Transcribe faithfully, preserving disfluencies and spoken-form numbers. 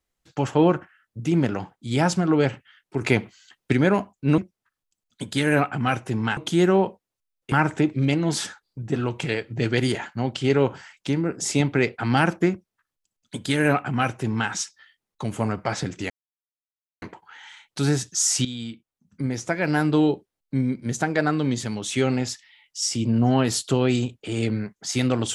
por favor, dímelo y házmelo ver, porque primero no quiero amarte más, no quiero amarte menos de lo que debería, ¿no? Quiero, quiero siempre amarte y quiero amarte más conforme pase el tiempo. Entonces, si me está ganando, me están ganando mis emociones, si no estoy eh, siendo lo